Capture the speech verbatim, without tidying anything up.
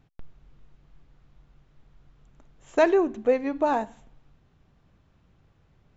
салют бэби бас